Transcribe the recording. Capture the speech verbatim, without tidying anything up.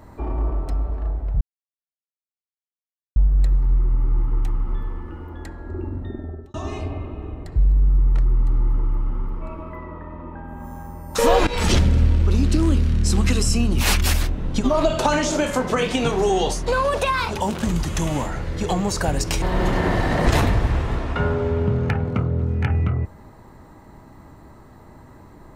What are you doing? Someone could have seen you. You know the punishment for breaking the rules. No, Dad! You opened the door. You almost got us killed.